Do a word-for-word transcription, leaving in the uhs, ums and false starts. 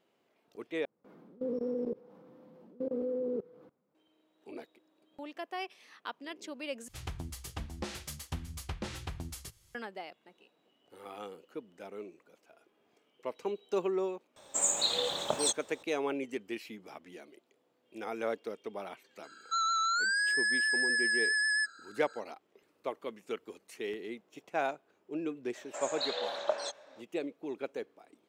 ওটা ওনাকে কলকাতায় আপনার ছবির এক্সপ্রেশন দেয় আপনাকে? হ্যাঁ, খুব দারুণ কথা। প্রথম তো হলো কলকাতাকে আমার নিজের দেশই ভাবি আমি, নাহলে হয়তো এতবার আসতাম না। ছবি সম্বন্ধে যে বোঝাপড়া, তর্ক বিতর্ক হচ্ছে, এই চিঠা অন্য দেশে সহজে পাওয়া যায়, যেটা আমি কলকাতায় পাই।